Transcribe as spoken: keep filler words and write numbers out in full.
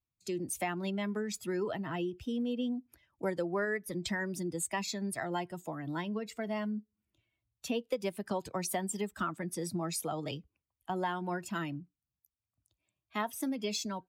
students' family members through an I E P meeting where the words and terms and discussions are like a foreign language for them. Take the difficult or sensitive conferences more slowly. Allow more time. Have some additional